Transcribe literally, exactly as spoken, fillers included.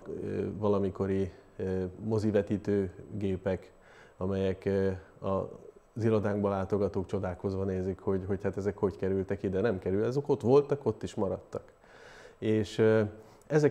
valamikori mozivetítőgépek, amelyek az irodánkba látogatók csodálkozva nézik, hogy, hogy hát ezek hogy kerültek ide. Nem kerül, ezek ott voltak, ott is maradtak. És